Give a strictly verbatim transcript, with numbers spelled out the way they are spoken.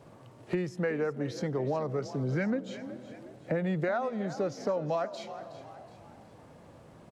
He's made every single one of us in his image, and he values us so much